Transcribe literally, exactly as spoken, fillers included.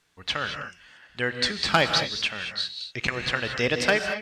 return. There are two types of returns. It can return a data type